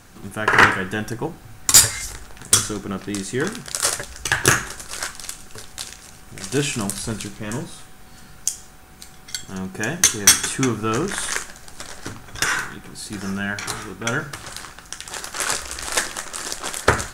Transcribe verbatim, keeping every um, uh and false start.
In fact, they look identical. Let's open up these here. Additional sensor panels. Okay, we have two of those. You can see them there a little bit better.